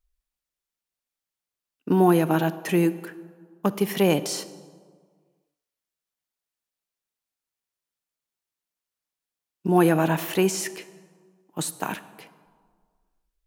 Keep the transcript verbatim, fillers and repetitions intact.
må jag vara trygg och tillfreds. Må jag vara frisk och stark.